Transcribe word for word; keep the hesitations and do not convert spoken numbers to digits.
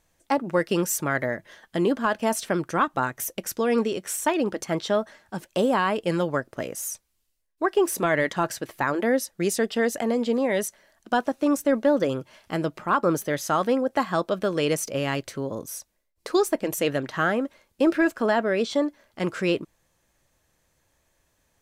at Working Smarter, a new podcast from Dropbox exploring the exciting potential of A I in the workplace. Working Smarter talks with founders, researchers, and engineers about the things they're building and the problems they're solving with the help of the latest A I tools. Tools that can save them time, improve collaboration, and create